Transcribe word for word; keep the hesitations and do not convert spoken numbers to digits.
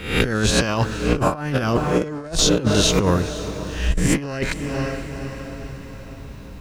carousel to find out the rest of the story. If you like